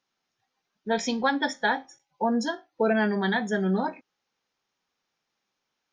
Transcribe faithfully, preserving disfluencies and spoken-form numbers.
Dels cinquanta estats, onze foren anomenats en honor